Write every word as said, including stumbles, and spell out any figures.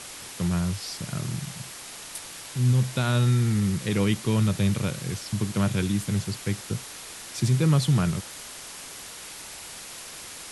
más um, no tan heroico, no tan es un poquito más realista en ese aspecto. Se sienten más humanos.